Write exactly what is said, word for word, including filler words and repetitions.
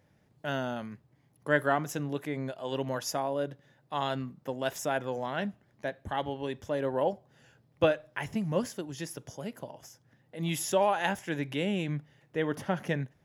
Um, Greg Robinson looking a little more solid on the left side of the line. That probably played a role. But I think most of it was just the play calls. And you saw after the game, they were talking